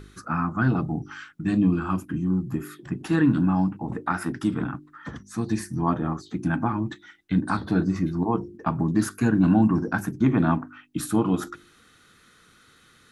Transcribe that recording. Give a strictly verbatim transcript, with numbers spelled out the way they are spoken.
are available, then you will have to use the, the carrying amount of the asset given up. So this is what I was speaking about. And actually, this is what about this carrying amount of the asset given up is what was